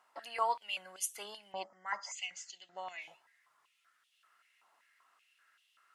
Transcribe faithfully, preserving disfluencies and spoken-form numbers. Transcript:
What the old man was saying made much sense to the boy.